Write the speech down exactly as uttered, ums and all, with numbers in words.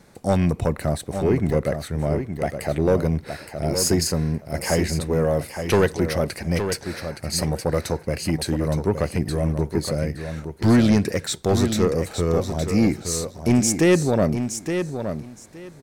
on the podcast before. On you can go back through my back catalogue and uh, see some uh, occasions where I've directly tried to connect uh, some of what I talk about here to Yaron Brook. I think Yaron Brook is a brilliant expositor of her ideas. Instead, what I'm